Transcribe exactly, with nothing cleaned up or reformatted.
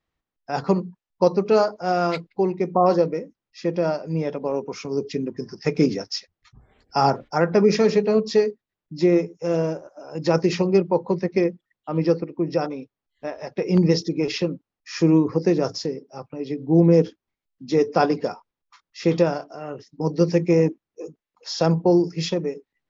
এখন কতটা আহ কোলকে পাওয়া যাবে সেটা নিয়ে একটা বড় প্রশ্নবোধক চিহ্ন কিন্তু থেকেই যাচ্ছে। আর আরেকটা বিষয় সেটা হচ্ছে যে আহ জাতিসংঘের পক্ষ থেকে আমি যতটুকু জানি একটা ইনভেস্টিগেশন শুরু হতে যাচ্ছে। আপনার যে গুমের যে তালিকা সেটা মধ্য থেকে স্যাম্পল হিসেবে